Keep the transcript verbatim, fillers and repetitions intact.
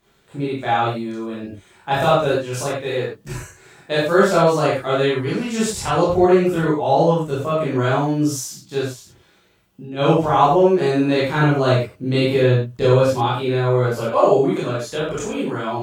comedic value, and I thought that just like the at first I was like, are they really just teleporting through all of the fucking realms just no problem? And they kind of like make a Deus Machina where it's like, oh, we can like step between realms.